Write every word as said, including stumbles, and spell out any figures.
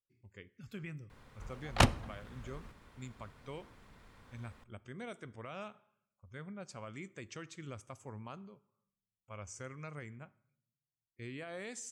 Ok. Lo estoy viendo. ¿Lo estás viendo? Vale, yo me impactó en la, la primera temporada, cuando es una chavalita y Churchill la está formando para ser una reina. Ella es